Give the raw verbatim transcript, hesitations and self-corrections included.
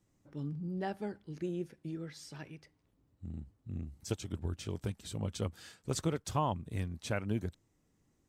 will never leave your side. Mm-hmm. Such a good word, Sheila. Thank you so much. Um, let's go to Tom in Chattanooga.